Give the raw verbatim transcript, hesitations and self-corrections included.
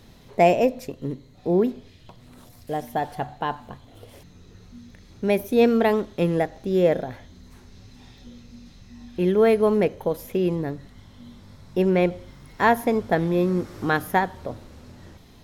Techi, uy, la sachapapa. Me siembran en la tierra y luego me cocinan y me hacen también masato.